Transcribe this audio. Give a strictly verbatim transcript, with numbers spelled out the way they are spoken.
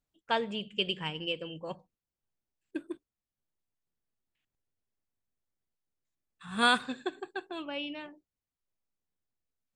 कल जीत के दिखाएंगे तुमको। हाँ। वही ना।